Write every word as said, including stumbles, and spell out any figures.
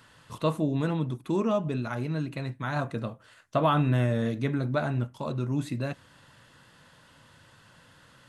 اخطفوا منهم الدكتوره بالعينه اللي كانت معاها وكده. طبعا آه، جيب لك بقى ان القائد الروسي ده